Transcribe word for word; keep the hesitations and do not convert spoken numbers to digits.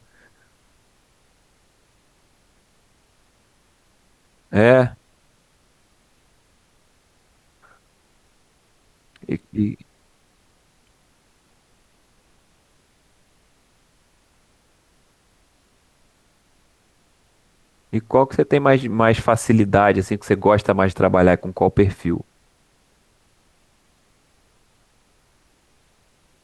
É, e, e- e qual que você tem mais, mais facilidade, assim, que você gosta mais de trabalhar com qual perfil?